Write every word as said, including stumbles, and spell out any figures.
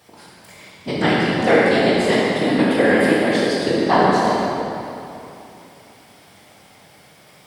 In nineteen thirteen, it sent two maternity nurses to Palestine.